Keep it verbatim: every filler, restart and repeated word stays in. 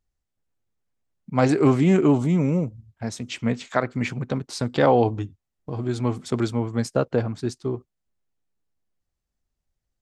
Mas eu vi, eu vi um recentemente, cara, que me chamou muita atenção, que é a Orbe. Orbe os mov- sobre os movimentos da Terra. Não sei se tu.